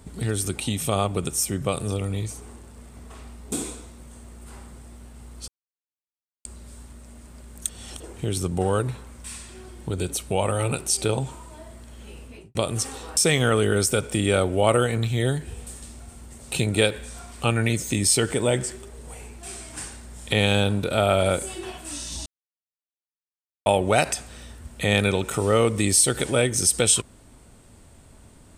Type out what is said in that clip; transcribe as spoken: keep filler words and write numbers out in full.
Here's the key fob with its three buttons underneath. Here's the board with its water on it still. Buttons. Saying earlier is that the uh, water in here can get underneath these circuit legs and uh, all wet, and it'll corrode these circuit legs, especially